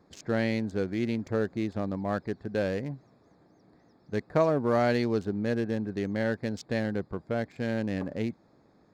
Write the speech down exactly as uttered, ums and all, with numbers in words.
strains of eating turkeys on the market today. The color variety was admitted into the American Standard of Perfection in